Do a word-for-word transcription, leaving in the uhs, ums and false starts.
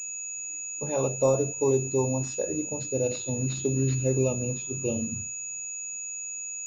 O relatório coletou uma série de considerações sobre os regulamentos do plano.